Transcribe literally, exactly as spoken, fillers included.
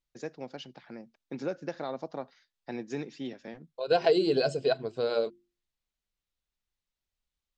اجازات وما فيهاش امتحانات. انت دلوقتي داخل على فتره هنتزنق فيها، فاهم؟ هو ده حقيقي للاسف يا احمد. ف